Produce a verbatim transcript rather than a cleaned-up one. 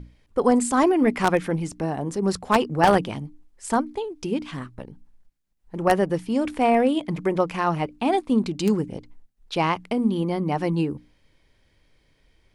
But when Simon recovered from his burns and was quite well again, something did happen. And whether the field fairy and Brindle Cow had anything to do with it, Jack and Nina never knew.